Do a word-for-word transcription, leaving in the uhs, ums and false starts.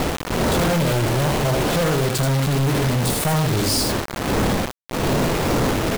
turnover of heroin tanking ligaments fibers.